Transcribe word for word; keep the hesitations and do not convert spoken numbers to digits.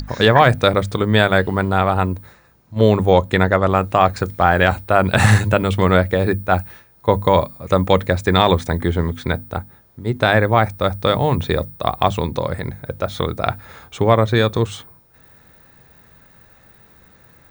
Ja vaihtoehdosta tuli mieleen, kun mennään vähän moonwalkina, kävellään taaksepäin, ja tämän, tämän olisi voinut ehkä esittää koko tämän podcastin alustan kysymyksen, että mitä eri vaihtoehtoja on sijoittaa asuntoihin. Että tässä oli tämä suora sijoitus,